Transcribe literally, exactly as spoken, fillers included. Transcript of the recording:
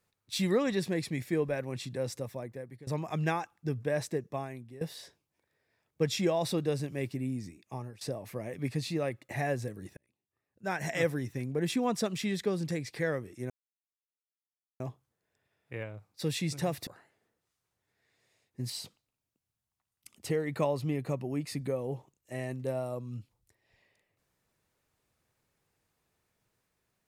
she really just makes me feel bad when she does stuff like that because I'm I'm not the best at buying gifts, but she also doesn't make it easy on herself, right? Because she like has everything. Not everything, but if she wants something, she just goes and takes care of it, you know? Yeah. So she's tough to her. And Terry calls me a couple weeks ago and um